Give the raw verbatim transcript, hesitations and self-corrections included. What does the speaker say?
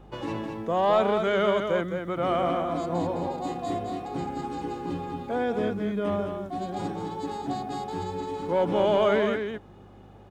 Tarde o temprano he de mirarte como hoy.